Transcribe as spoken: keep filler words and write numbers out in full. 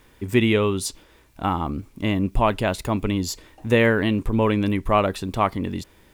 videos um, and podcast companies there in promoting the new products and talking to these